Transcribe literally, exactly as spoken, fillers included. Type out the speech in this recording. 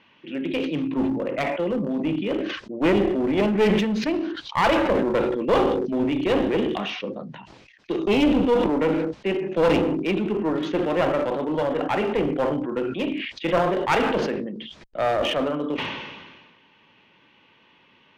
ফের্টিলিটিকে improve করে। একটা হলো Modicare well Korean red ginseng, আরেকটা প্রোডাক্ট হলো মোদিকেয়ার ওয়েল অশ্বগন্ধা। তো এই দুটো প্রোডাক্টের পরে এই দুটো প্রোডাক্টের পরে আমরা কথা বলবো আমাদের আরেকটা ইম্পর্টেন্ট প্রোডাক্ট নিয়ে, যেটা আমাদের আরেকটা সেগমেন্ট সাধারণত